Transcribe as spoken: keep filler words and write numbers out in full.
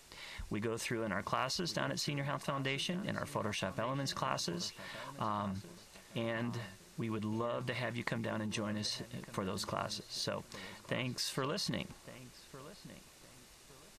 We go through in our classes down at Senior Health Foundation, in our Photoshop Elements classes, um, and we would love to have you come down and join us for those classes. So thanks for listening.